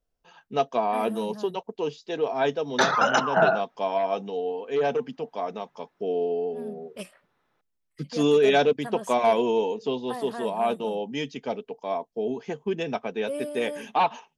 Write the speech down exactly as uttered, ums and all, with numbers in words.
なんか、あの、はいはいはい。そんなことをしてる間も、なんかみんなでなんか、あの、エアロビとか、なんかこうん。う、え、普通やってたエアロビとか、楽しく。うん、そうそうはいそうそう、はいはいはい。あの、ミュージカルとか、こう、へ船の中でやってて、ええあ、